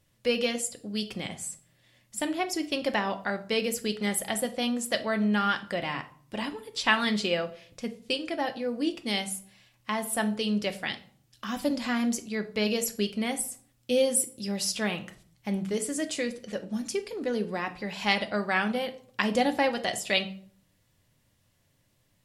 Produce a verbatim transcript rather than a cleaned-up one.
Biggest weakness. Sometimes we think about our biggest weakness as the things that we're not good at, but I want to challenge you to think about your weakness as something different. Oftentimes, your biggest weakness is your strength. And this is a truth that once you can really wrap your head around it, identify what that strength